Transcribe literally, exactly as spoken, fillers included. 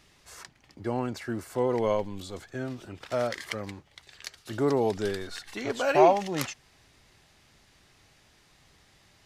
going through photo albums of him and Pat from the good old days. Do you, That's buddy? Probably